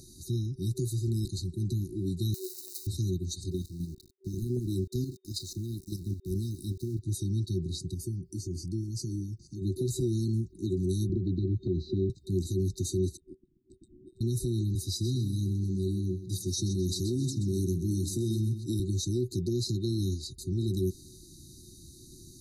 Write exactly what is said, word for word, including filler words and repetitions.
En esta oficina que se encuentra ubicada en la Consejería de Fomento, podrán orientar, asesorar y acompañar en todo el procedimiento de presentación y solicitud de las ayudas a cualquier ciudadano y comunidad de propietarios que desee trabajar en estaciones. Conoce de la necesidad de dar una mayor difusión de las ayudas, un mayor apoyo al ciudadano y de conseguir que todas aquellas familias de